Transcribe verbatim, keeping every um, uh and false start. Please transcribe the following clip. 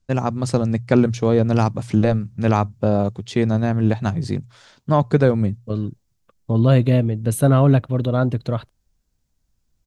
نلعب مثلا، نتكلم شوية، نلعب أفلام، نلعب آه، كوتشينة، نعمل اللي احنا عايزينه. نقعد كده يومين. وال... والله جامد، بس انا هقول لك برضو انا عندي اقتراح